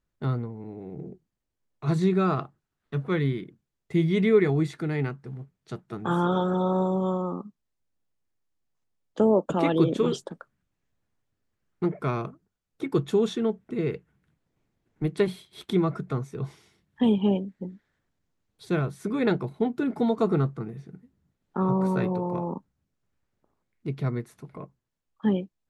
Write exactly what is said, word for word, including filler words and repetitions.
あの、味がやっぱり手切りよりは美味しくないなって思っちゃったんですよね。ああ、どう変わり結構ちょ、ましたか？なんか、結構調子乗って、めっちゃ引きまくったんですよ。はいはいはい。そしたら、すごいなんか本当に細かくなったんですよね。あ白菜とか、あ、で、キャベツとか。はい。